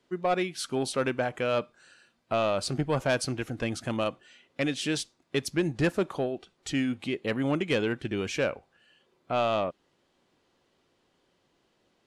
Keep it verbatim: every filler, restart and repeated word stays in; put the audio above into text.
everybody. School started back up. Uh, some people have had some different things come up, and it's just it's been difficult to get everyone together to do a show. Uh,